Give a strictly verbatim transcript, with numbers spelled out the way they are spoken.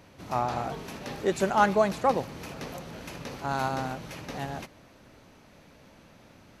Uh, it's an ongoing struggle. Uh, uh,